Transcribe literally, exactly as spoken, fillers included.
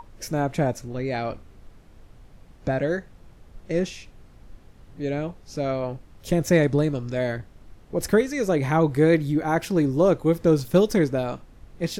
Snapchat's layout better-ish, you know? So, can't say I blame them there. What's crazy is like how good you actually look with those filters though. It's